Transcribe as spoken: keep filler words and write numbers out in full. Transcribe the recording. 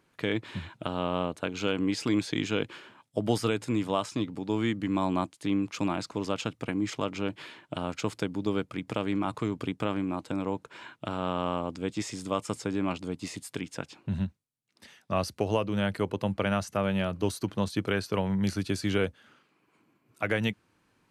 Okay? Uh, takže myslím si, že obozretný vlastník budovy by mal nad tým čo najskôr začať premýšľať, že čo v tej budove pripravím, ako ju pripravím na ten rok dvetisícdvadsaťsedem až dvetisíctridsať. Uh-huh. No a z pohľadu nejakého potom prenastavenia dostupnosti priestorov, myslíte si, že ak aj niek-